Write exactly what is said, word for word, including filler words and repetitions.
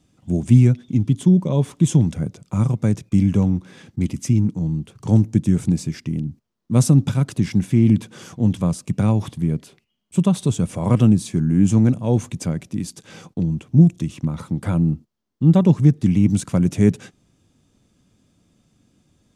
wo wir in Bezug auf Gesundheit, Arbeit, Bildung, Medizin und Grundbedürfnisse stehen, was an Praktischen fehlt und was gebraucht wird, sodass das Erfordernis für Lösungen aufgezeigt ist und mutig machen kann. Dadurch wird die Lebensqualität